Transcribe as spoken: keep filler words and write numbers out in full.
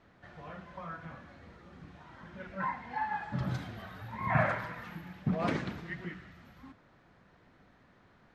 One, repeat.